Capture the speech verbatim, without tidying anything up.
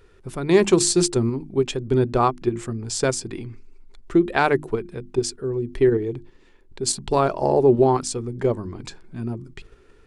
The financial system, which had been adopted from necessity, proved adequate at this early period to supply all the wants of the government and of the people.